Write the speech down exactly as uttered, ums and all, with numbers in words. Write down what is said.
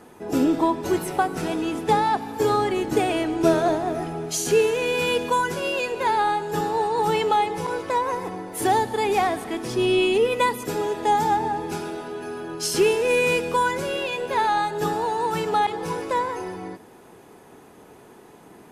Un cocuț fac veniți da flori de măr și colinda nu-i mai multă, să trăiască cine ascultă. Și colinda nu-i mai multă.